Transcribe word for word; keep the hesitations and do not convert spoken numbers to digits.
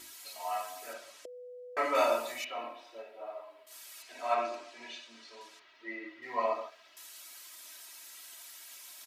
I remember Duchamp said, um, an art isn't finished until the viewer